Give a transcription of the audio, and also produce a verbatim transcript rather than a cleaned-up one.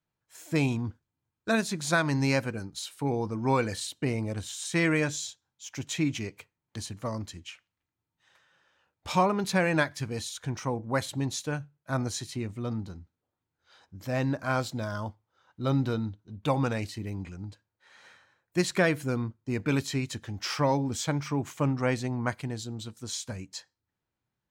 theme, let us examine the evidence for the Royalists being at a serious strategic disadvantage. Parliamentarian activists controlled Westminster and the City of London. Then, as now, London dominated England. This gave them the ability to control the central fundraising mechanisms of the state.